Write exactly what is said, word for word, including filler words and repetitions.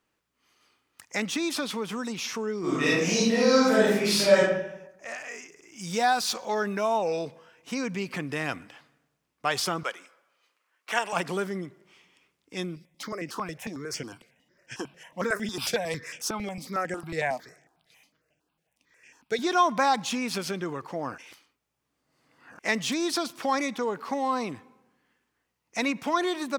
And Jesus was really shrewd, and he knew that if he said yes or no, he would be condemned by somebody. Kind of like living in twenty twenty-two, isn't it? Whatever you say, someone's not going to be happy. But you don't back Jesus into a corner. And Jesus pointed to a coin, and he pointed to the